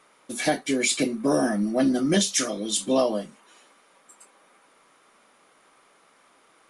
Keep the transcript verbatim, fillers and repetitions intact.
Hectares can burn when the mistral is blowing.